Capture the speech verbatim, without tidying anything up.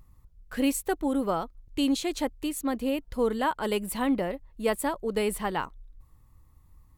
ख्रिस्तपूर्व तीनशे छत्तीस मध्ये थोरला अलेक्झांडर याचा उदय झाला.